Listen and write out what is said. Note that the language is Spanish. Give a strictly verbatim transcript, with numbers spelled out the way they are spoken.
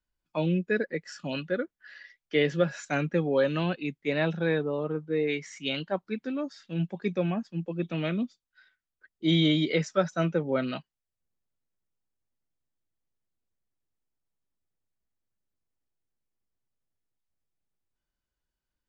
Hunter x Hunter, que es bastante bueno y tiene alrededor de cien capítulos, un poquito más, un poquito menos, y es bastante bueno.